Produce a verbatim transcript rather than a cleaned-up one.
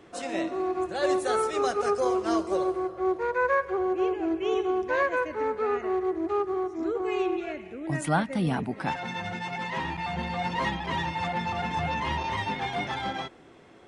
Čine, zdravica svima tako naokolo. Vino, vino, dvadeset drugara. Sluga im je Dunav. Od Zlata jabuka.